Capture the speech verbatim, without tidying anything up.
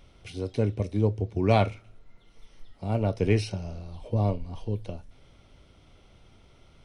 presidente del Partido Popular, a Ana Teresa, a Juan, a Jota.